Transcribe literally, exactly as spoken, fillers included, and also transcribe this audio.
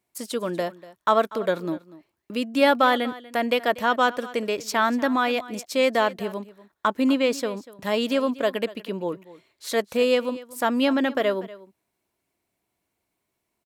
ച്ചുകൊണ്ട് അവർ തുടർന്നു, വിദ്യാബാലൻ തന്റെ കഥാപാത്രത്തിന്റെ ശാന്തമായ നിശ്ചയദാർഢ്യവും അഭിനിവേശവും ധൈര്യവും പ്രകടിപ്പിക്കുമ്പോൾ ശ്രദ്ധേയവും സംയമനപരവും